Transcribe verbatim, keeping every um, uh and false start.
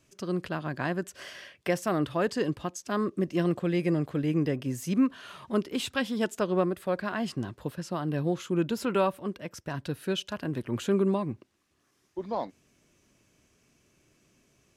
Clara Geiwitz gestern und heute in Potsdam mit ihren Kolleginnen und Kollegen der G sieben. Und ich spreche jetzt darüber mit Volker Eichner, Professor an der Hochschule Düsseldorf und Experte für Stadtentwicklung. Schönen guten Morgen. Guten Morgen.